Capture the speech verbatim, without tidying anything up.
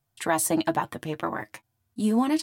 stressing about the paperwork. You want to